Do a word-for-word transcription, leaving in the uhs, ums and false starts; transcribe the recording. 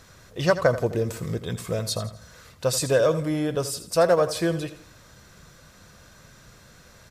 Ich habe kein Problem mit Influencern. Dass sie da irgendwie, dass Zeitarbeitsfirmen sich